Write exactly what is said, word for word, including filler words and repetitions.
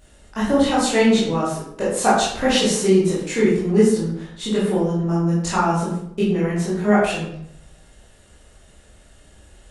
I thought how strange it was that such precious seeds of truth and wisdom should have fallen among the tares of ignorance and corruption.